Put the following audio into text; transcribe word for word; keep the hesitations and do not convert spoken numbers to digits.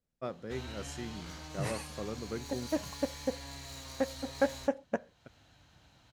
Ah, bem, assim, ela falando bem com